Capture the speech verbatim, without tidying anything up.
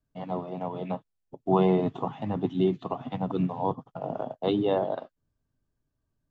هنا وهنا وهنا، وتروح هنا بالليل تروح هنا بالنهار. آه، هي